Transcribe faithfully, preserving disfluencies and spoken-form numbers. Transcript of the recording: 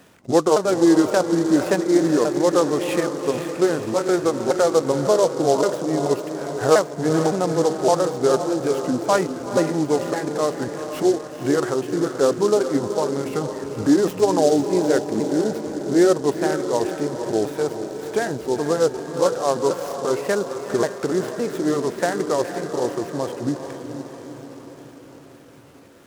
What are the various application areas? What are the shapes and strengths? What is the what are the number of products we must have? Minimum number of products that will justify the use of sand casting. So there has to be tabular information based on all these attributes where the sand casting process stands. So where, what are the special characteristics where the sand casting process must be